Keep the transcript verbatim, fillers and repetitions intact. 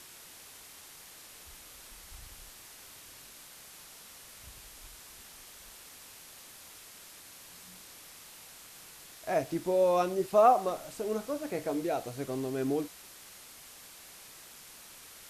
Eh, tipo anni fa, ma se- una cosa che è cambiata secondo me molto